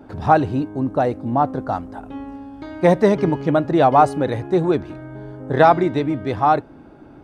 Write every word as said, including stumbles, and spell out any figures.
देखभाल ही उनका एकमात्र काम था। कहते हैं कि मुख्यमंत्री आवास में रहते हुए भी राबड़ी देवी बिहार